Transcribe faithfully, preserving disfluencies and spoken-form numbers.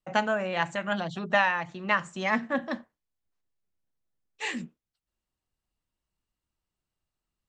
Tratando de hacernos la yuta gimnasia.